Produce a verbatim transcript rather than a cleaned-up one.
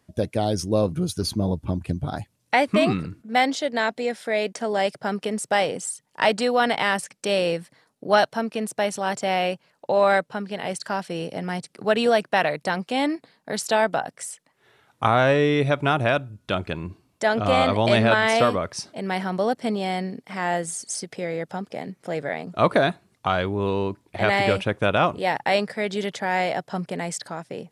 that guys loved was the smell of pumpkin pie. I think hmm. men should not be afraid to like pumpkin spice. I do want to ask Dave, what pumpkin spice latte or pumpkin iced coffee in my what do you like better, Dunkin' or Starbucks? I have not had Dunkin'. Dunkin', uh, I've only had my, Starbucks. In my humble opinion, has superior pumpkin flavoring. Okay. I will have and to I, go check that out. Yeah, I encourage you to try a pumpkin iced coffee.